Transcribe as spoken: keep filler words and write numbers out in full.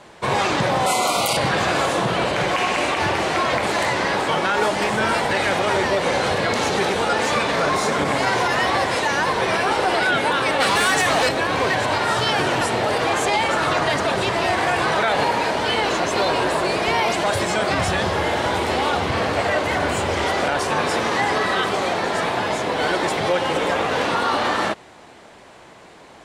Τον άλλο μήνα δέκα ευρώ λιγότερο. Για να σου πει τίποτα δεν σημαίνει ότι θα συγκεκριμένα. Μπράβο. Σωστό. Πώς πας στη ζώνη είσαι. Πράσινα είσαι. Καλό και στην κόκκινη.